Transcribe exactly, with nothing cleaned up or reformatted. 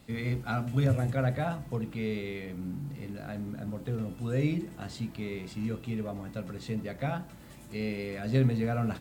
Eh, voy a arrancar acá porque el, al, al mortero no pude ir, así que si Dios quiere vamos a estar presentes acá. Eh, ayer me llegaron las